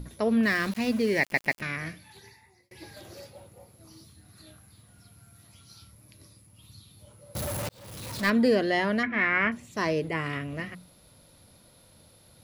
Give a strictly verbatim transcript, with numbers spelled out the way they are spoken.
ต้มน้ำให้เดือดนะคะน้ำเดือดแล้วนะคะใส่ด่างนะคะ